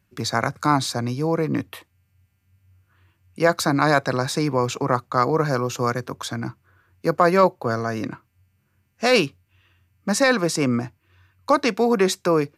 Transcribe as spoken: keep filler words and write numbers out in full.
pisarat kanssani juuri nyt. Jaksan ajatella siivousurakkaa urheilusuorituksena, jopa joukkuelajina. Hei, me selvisimme. Koti puhdistui